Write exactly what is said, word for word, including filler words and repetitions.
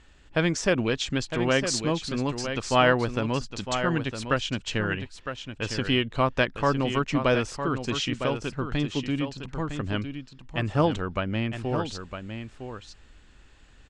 Having said which, Mister Wegg smokes and looks at the flyer with a most determined expression of charity, as if he had caught that cardinal virtue by the skirts as she felt it her painful duty to depart from him, and held her by main force.